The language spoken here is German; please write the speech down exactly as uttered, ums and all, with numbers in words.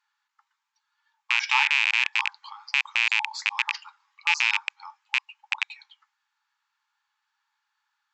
Bei steigenden Weltmarktpreisen können so Auslagerstätten oder Reserven werden und umgekehrt.